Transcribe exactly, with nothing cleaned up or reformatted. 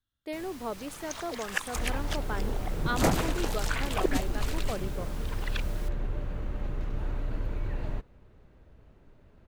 ତେଣୁ ଭବିଷ୍ୟତ ବଂଶଧରଙ୍କ ପାଇଁ ଆମକୁ ବି ଗଛ ଲଗାଇବାକୁ ପଡ଼ିବ ।